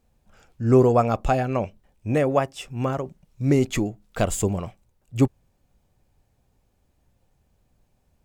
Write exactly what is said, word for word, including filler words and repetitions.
loro wang' apaya no ne wach mar mecho kar somo no.